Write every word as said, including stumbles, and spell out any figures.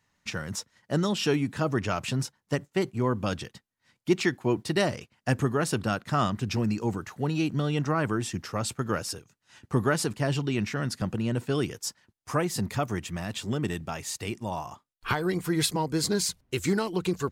Insurance, and they'll show you coverage options that fit your budget. Get your quote today at Progressive dot com to join the over twenty-eight million drivers who trust Progressive. Progressive Casualty Insurance Company and Affiliates. Price and coverage match limited by state law. Hiring for your small business? If you're not looking for